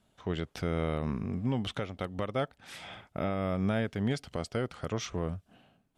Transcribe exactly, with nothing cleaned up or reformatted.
ходит, ну, скажем так, бардак, на это место поставят хорошего